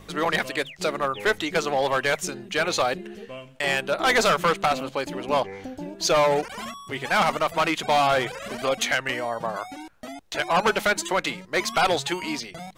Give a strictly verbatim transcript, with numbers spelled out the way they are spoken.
because we only have to get seven hundred fifty because of all of our deaths in Genocide, and uh, I guess our first pacifist playthrough as well. So we can now have enough money to buy the Temmie armor. Te armor defense twenty makes battles too easy.